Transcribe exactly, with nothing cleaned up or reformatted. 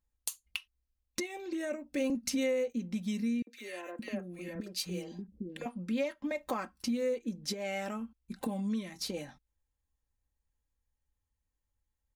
Tin lyetto piny tye i digiri pyera adek wiye abicel dok byek me kot tye i jero i kom mia acel.